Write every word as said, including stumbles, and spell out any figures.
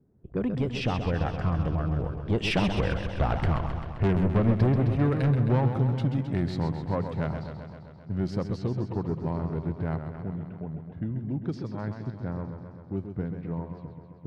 Go to get shopware dot com to learn more. get shopware dot com. Hey everybody, David here, and welcome to the A S O Gs podcast. In this episode, recorded live at A D A P twenty twenty-two, Lucas and I sit down with Ben Johnson.